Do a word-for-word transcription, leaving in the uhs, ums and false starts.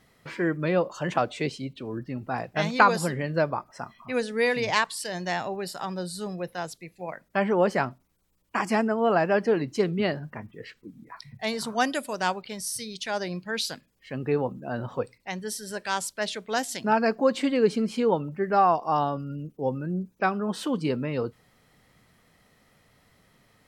是没有很少缺席主日敬拜，但大部分人在网上。He was rarely absent and always on the Zoom with us before. 但是我想，大家能够来到这里见面，感觉是不一样。And it's wonderful that we can see each other in person. 神给我们的恩惠。And this is a God's special blessing. 那在过去这个星期，我们知道，嗯，我们当中素姐妹有